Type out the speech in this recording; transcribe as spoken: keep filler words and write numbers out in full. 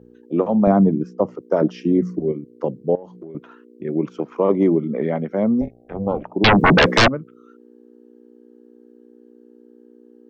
اللي هم يعني الاستاف بتاع الشيف والطباخ والسفراجي وال... يعني فاهمني هم الكرو كامل.